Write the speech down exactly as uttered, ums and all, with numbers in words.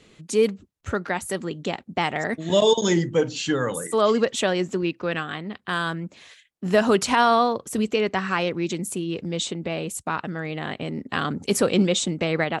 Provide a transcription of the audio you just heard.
did progressively get better. Slowly but surely. Slowly but surely as the week went on. Um, the hotel, so we stayed at the Hyatt Regency Mission Bay Spa and Marina in, um, so in Mission Bay, right